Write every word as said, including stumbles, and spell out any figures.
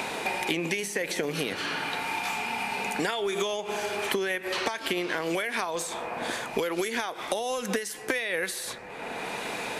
in this section here. Now we go to the packing and warehouse, where we have all the spares